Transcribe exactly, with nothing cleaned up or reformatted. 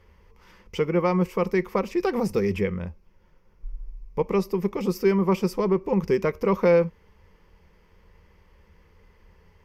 Przegrywamy w czwartej kwarcie i tak was dojedziemy. Po prostu wykorzystujemy wasze słabe punkty i tak trochę...